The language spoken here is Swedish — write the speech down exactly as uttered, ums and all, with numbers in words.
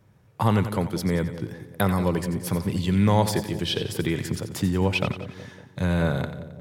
Han är kompis med en han var liksom tillsammans med i gymnasiet i och för sig, så det är liksom så här tio år sedan. Eh,